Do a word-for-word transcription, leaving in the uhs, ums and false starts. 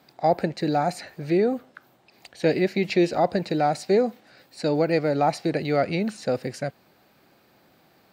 open to last view. So if you choose open to last view, so whatever last view that you are in, so for example,